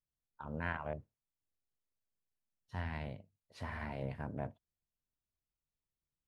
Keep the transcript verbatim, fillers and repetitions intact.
เอาหน้าไปใช่ใช่ครับแบบ